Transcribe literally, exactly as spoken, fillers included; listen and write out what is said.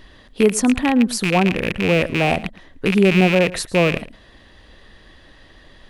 He had sometimes wondered where it led, but he had never explored it.